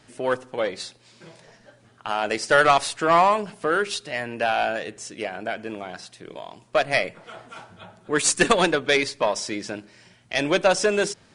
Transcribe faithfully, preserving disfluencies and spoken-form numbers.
fourth place. Uh, they started off strong first, and uh, it's yeah, that didn't last too long. But hey, we're still into baseball season. And with us in this